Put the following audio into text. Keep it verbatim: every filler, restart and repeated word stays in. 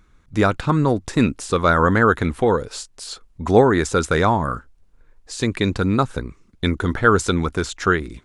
The autumnal tints of our American forests, glorious as they are, sink into nothing in comparison with this tree.